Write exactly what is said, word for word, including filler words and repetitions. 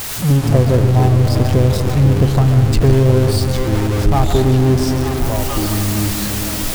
Desert lime suggests different materials, properties, properties.